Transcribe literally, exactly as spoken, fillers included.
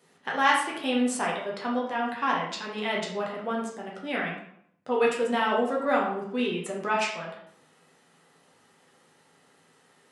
At last it came in sight of a tumbled-down cottage on the edge of what had once been a clearing, but which was now overgrown with weeds and brushwood.